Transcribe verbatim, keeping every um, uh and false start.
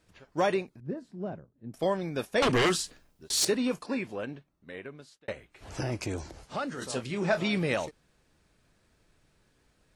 writing this letter informing the Fabers the city of Cleveland made a mistake. Thank you. Hundreds of you have emailed